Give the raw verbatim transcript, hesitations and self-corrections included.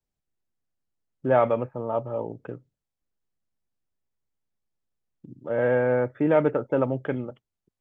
لعبة مثلا نلعبها وكده. آه، في لعبة أسئلة ممكن